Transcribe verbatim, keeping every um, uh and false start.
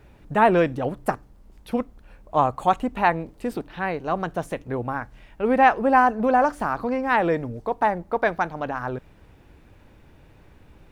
ได้เลยเดี๋ยวจัดชุดคอร์สที่แพงที่สุดให้แล้วมันจะเสร็จเร็วมากแล้วเวลาเวลาดูแลรักษาก็ง่ายๆเลยหนูก็แปรงก็แปรงฟันธรรมดาเลย